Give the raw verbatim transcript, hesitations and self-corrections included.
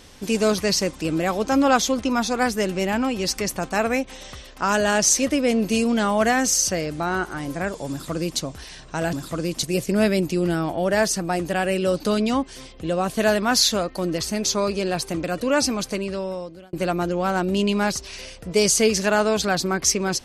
veintidós de septiembre, agotando las últimas horas del verano, y es que esta tarde a las siete y veintiuna horas se va a entrar, o mejor dicho, a las mejor dicho diecinueve veintiuna horas va a entrar el otoño, y lo va a hacer además con descenso hoy en las temperaturas. Hemos tenido durante la madrugada mínimas de seis grados, las máximas